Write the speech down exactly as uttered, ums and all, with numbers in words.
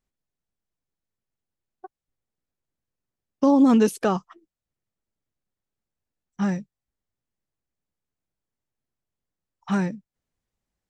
そうなんですか。はい。はい。